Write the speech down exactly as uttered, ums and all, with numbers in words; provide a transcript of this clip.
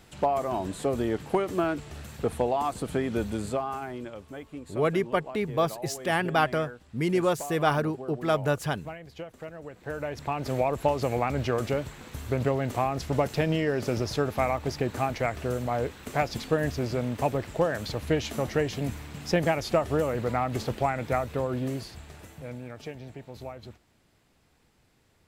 spot on. So the equipment, the philosophy, the design of making something वडीपट्टी बस स्ट्यान्डबाट mini bus सेवाहरू उपलब्ध छन्. My name is Jeff Brenner with Paradise Ponds and Waterfalls of Atlanta, Georgia. Been building ponds for about ten years as a certified aquascape contractor. My past experiences in public aquariums, so fish filtration, same kind of stuff really, but now I'm just applying it to outdoor use and, you know, changing people's lives with